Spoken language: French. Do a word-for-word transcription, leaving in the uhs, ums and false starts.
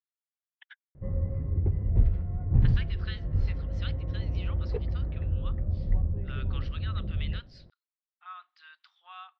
Ah, c'est vrai que t'es très, c'est tr- c'est vrai que t'es très exigeant parce que dis-toi que moi, euh, quand je regarde un peu mes notes, un, deux, trois,